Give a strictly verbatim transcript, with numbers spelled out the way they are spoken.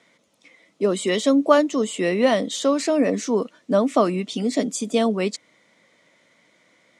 有学生关注学院收生人数能否于评审期间维持。